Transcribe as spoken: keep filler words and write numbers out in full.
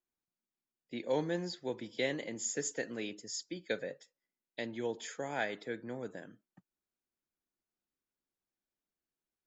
The omens will begin insistently to speak of it, and you'll try to ignore them.